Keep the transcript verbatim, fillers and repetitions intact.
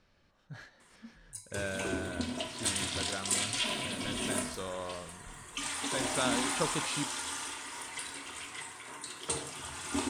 eh, su Instagram, eh, nel senso senza ciò che ci